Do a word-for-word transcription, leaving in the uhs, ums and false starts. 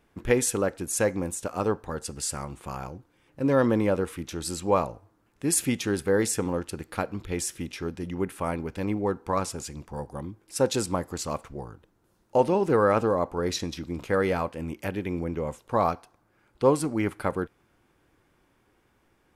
compare selected segments to other parts of a sound file, and there are many other features as well. This feature is very similar to the cut and paste feature that you would find with any word processing program, such as Microsoft Word. Although there are other operations you can carry out in the editing window of Prot, those that we have covered